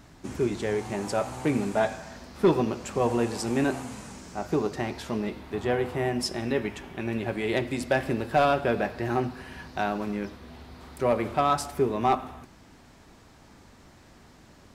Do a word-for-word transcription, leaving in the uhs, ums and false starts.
Fill your jerry cans up, bring them back, fill them at twelve litres a minute, uh, fill the tanks from the, the jerry cans, and every t and then you have your empties back in the car, go back down uh, when you're driving past, fill them up.